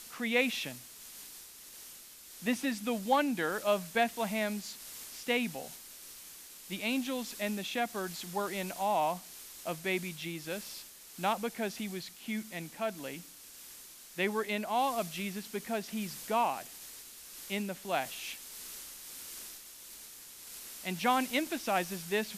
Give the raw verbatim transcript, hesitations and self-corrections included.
creation. This is the wonder of Bethlehem's stable. The angels and the shepherds were in awe of baby Jesus, not because he was cute and cuddly. They were in awe of Jesus because he's God in the flesh. And John emphasizes this